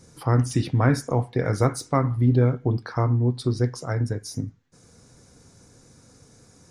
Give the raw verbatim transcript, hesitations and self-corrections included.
fand sich meist auf der Ersatzbank wieder und kam nur zu sechs Einsätzen.